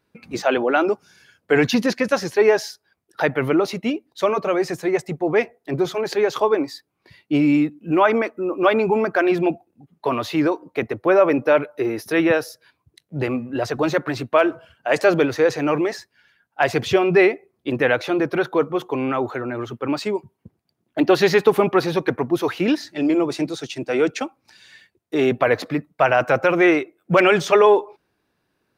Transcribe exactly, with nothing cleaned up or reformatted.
y sale volando. Pero el chiste es que estas estrellas Hypervelocity son otra vez estrellas tipo B, entonces son estrellas jóvenes. Y no hay, me, no hay ningún mecanismo conocido que te pueda aventar eh, estrellas de la secuencia principal a estas velocidades enormes, a excepción de interacción de tres cuerpos con un agujero negro supermasivo. Entonces, esto fue un proceso que propuso Hills en mil novecientos ochenta y ocho eh, para, para tratar de... Bueno, él solo